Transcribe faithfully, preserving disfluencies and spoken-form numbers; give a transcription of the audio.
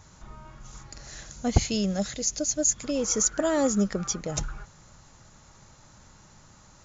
афина христос воскресе с праздником тебя